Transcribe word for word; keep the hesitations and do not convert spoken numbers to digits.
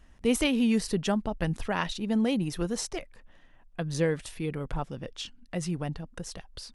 They say he used to jump up and thrash even ladies with a stick," observed Fyodor Pavlovitch as he went up the steps.